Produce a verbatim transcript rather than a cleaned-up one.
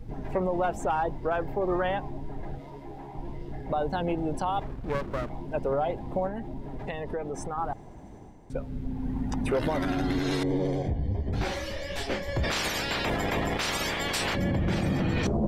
from the left side, right before the ramp. By the time you get to the top, we're up uh, at the right corner. Panic rev the snot out. So, it's real fun.